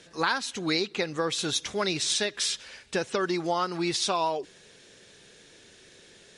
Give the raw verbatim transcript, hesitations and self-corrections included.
Last week in verses twenty-six to thirty-one, we saw